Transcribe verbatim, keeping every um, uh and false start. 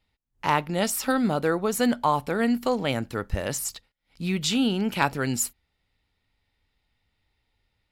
Agnes, her mother, was an author and philanthropist. Eugene, Catherine's